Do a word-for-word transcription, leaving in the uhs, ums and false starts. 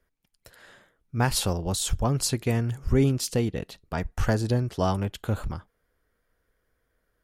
Masol was once again reinstated by President Leonid Kuchma.